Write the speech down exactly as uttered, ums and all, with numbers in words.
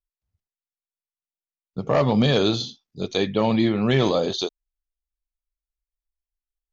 The problem is that they don't even realize that